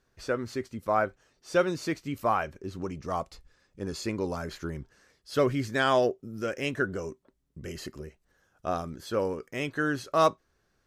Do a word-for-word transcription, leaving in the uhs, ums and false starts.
seven sixty-five. seven sixty-five is what he dropped in a single live stream. So he's now the anchor goat, basically. Um, so anchor's up.